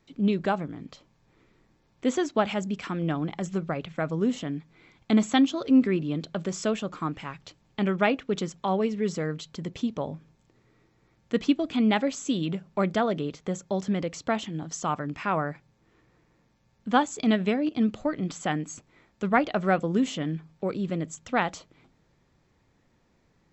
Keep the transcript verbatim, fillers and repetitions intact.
new government. This is what has become known as the right of revolution, an essential ingredient of the social compact, and a right which is always reserved to the people. The people can never cede or delegate this ultimate expression of sovereign power. Thus, in a very important sense, the right of revolution, or even its threat,